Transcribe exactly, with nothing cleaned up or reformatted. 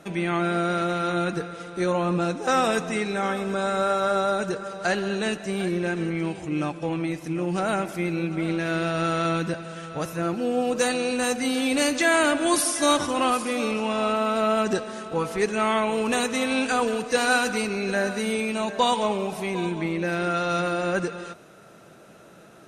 بعاد إرم ذات العماد التي لم يخلق مثلها في البلاد وثمود الذين جابوا الصخر بالواد وفرعون ذي الأوتاد الذين طغوا في البلاد